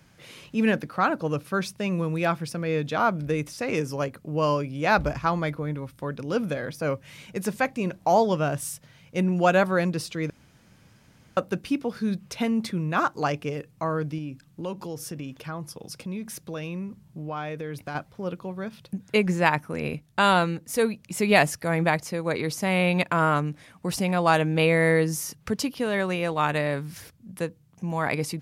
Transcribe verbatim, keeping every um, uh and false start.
Even at the Chronicle, the first thing when we offer somebody a job, they say is like, well, yeah, but how am I going to afford to live there? So it's affecting all of us in whatever industry. But the people who tend to not like it are the local city councils. Can you explain why there's that political rift? Exactly. Um, so, so yes, going back to what you're saying, um, we're seeing a lot of mayors, particularly a lot of the more, I guess you'd